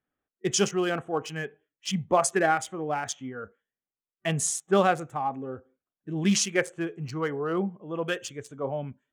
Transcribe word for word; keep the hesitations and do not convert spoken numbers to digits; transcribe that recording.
It's just really unfortunate. She busted ass for the last year and still has a toddler. At least she gets to enjoy Rue a little bit. She gets to go home